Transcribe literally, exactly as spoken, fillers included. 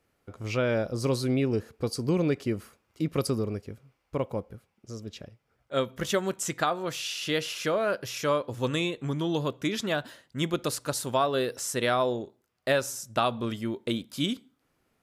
вже зрозумілих процедурників і процедурників, прокопів зазвичай. Причому цікаво ще що, що вони минулого тижня нібито скасували серіал ес дабл ю ей ті,